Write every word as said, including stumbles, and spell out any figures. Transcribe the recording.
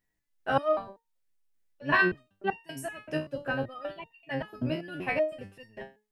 آه، لأ، لأ بتمسح التوك توك، أنا باقول لك إحنا ناخد منه الحاجات اللي تفيدنا.